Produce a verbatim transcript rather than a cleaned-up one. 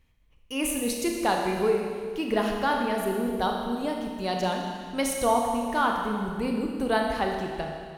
ਇਹ ਸੁਨਿਸ਼ਚਿਤ ਕਰਦੇ ਹੋਏ ਕਿ ਗ੍ਰਾਹਕਾਂ ਦੀਆਂ ਜ਼ਰੂਰਤਾਂ ਪੂਰੀਆਂ ਕੀਤੀਆਂ ਜਾਣ, ਮੈਂ ਸਟਾਕ ਦੀ ਘਾਟ ਦੇ ਮੁੱਦੇ ਨੂੰ ਤੁਰੰਤ ਹੱਲ ਕੀਤਾ।